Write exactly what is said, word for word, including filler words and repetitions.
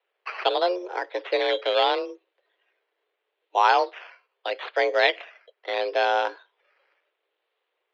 Some of them are continuing to run wild, like spring break, and uh,